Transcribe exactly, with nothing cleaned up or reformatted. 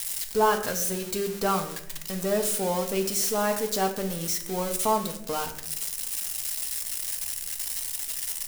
black as they do dung, and therefore they dislike the Japanese who are fond of black.